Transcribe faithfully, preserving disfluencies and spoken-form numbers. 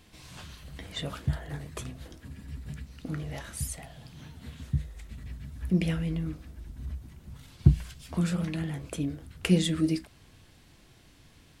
Journal intime, universel. Bienvenue au journal intime que je vous découvre.